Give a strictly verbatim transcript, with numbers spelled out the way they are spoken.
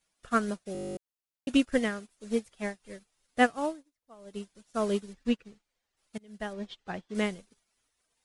upon the whole, it may be pronounced of his character that all his qualities were sullied with weakness and embellished by humanity.